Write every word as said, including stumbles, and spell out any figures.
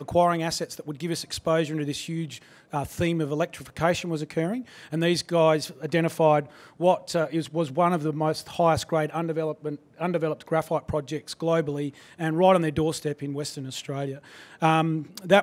acquiring assets that would give us exposure into this huge uh, theme of electrification was occurring, and these guys identified what uh, is, was one of the most highest grade undeveloped, undeveloped graphite projects globally, and right on their doorstep in Western Australia. Um, that